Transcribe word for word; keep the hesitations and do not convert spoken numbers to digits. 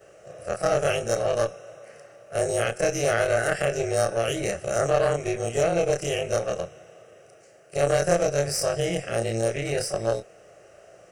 فخاف عند الغضب أن يعتدي على أحد من الرعية فأمرهم بمجانبته عند الغضب، كما ثبت في الصحيح عن النبي صلى الله عليه وسلم